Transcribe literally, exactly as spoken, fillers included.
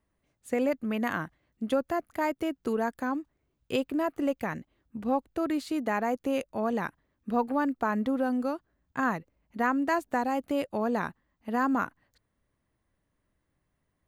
ᱥᱮᱞᱮᱫ ᱢᱮᱱᱟᱜᱼᱟ ᱡᱚᱛᱷᱟᱛ ᱠᱟᱭᱛᱮ ᱛᱩᱨᱟᱠᱟᱢ, ᱮᱠᱱᱟᱛ ᱞᱮᱠᱟᱱ ᱵᱷᱚᱠᱛᱚ ᱨᱤᱥᱤ ᱫᱟᱨᱟᱭᱛᱮ ᱚᱞᱟᱜ ᱵᱷᱚᱜᱚᱵᱟᱱ ᱯᱟᱱᱰᱩᱨᱚᱝᱜᱚ ᱟᱨ ᱨᱟᱢᱫᱟᱥ ᱫᱟᱨᱟᱭᱛᱮ ᱚᱞᱟᱜ ᱨᱟᱢᱟᱜ